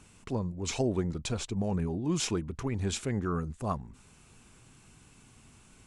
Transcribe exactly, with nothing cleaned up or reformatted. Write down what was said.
Kaplan was holding the testimonial loosely between his finger and thumb.